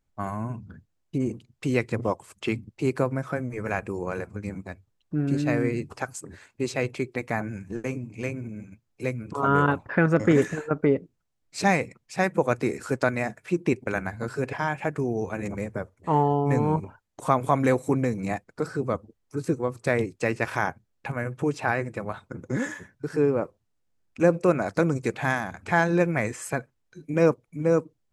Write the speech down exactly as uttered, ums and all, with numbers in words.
อ๋อพี่พี่อยากจะบอกทริคพี่ก็ไม่ค่อยมีเวลาดูอะไรพวกนี้เหมือนกันอืพี่ใช้มทักษะพี่ใช้ทริคในการเร่งเร่งเร่งคอ่าวามเร็วเอา เครื่องสปีดเครื่องสปีดใช่ใช่ปกติคือตอนเนี้ยพี่ติดไปแล้วนะก็คือถ้าถ้าดูอนิเมะแบบอ๋อหนึ่งความความเร็วคูณหนึ่งเนี้ยก็คือแบบรู้สึกว่าใจใจจะขาดทำไมมันพูดช้ากันจังวะก็คือแบบเริ่มต้นอ่ะต้องหนึ่งจุดห้าถ้าเรื่องไหนสะเนิบเนิบ